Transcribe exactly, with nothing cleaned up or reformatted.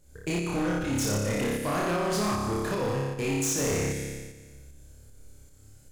eight corner pizza and get five dollars off with code eight save.